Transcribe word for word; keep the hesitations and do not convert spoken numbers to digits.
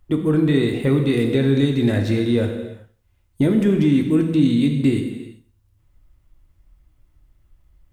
ɓurde heewde e nder leydi Nigeria. Ñamduuji ɓurɗi yiɗde